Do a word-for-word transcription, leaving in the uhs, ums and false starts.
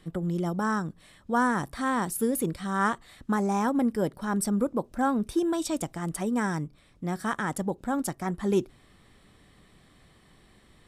ตรงนี้แล้วบ้างว่าถ้าซื้อสินค้ามาแล้วมันเกิดความชำรุดบกพร่องที่ไม่ใช่จากการใช้งานนะคะอาจจะบกพร่องจากการผลิต